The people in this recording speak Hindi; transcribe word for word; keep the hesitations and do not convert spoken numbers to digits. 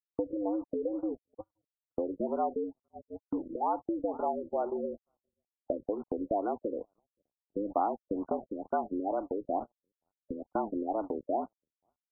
घबरा दे बहुत ही घबराहट वाली है, पर तुम चिंता न करो। ये बात सुनकर कहता हमारा बेटा कहता हमारा बेटा